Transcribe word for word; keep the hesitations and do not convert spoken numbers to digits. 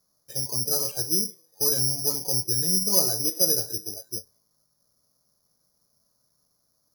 encontrados allí fueron un buen complemento a la dieta de la tripulación.